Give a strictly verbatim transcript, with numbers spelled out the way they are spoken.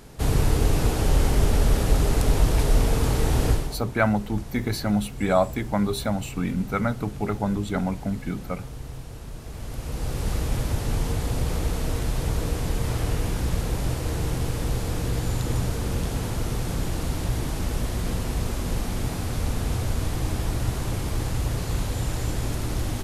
Sappiamo tutti che siamo spiati quando siamo su internet oppure quando usiamo il computer.